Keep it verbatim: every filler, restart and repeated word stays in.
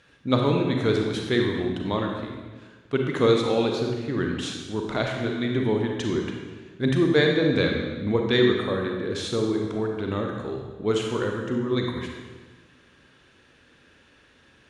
not only because it was favourable to monarchy, but because all its adherents were passionately devoted to it, and to abandon them in what they regarded as so important an article was forever to relinquish.